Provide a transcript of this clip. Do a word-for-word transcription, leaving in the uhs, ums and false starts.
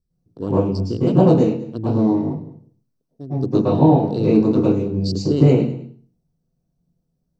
とありますよね。なので、あの、本とかも英語とかで読みしてて